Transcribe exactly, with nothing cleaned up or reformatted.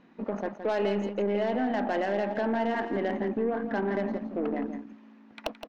Los músicos actuales heredaron la palabra cámara de las antiguas cámaras oscuras.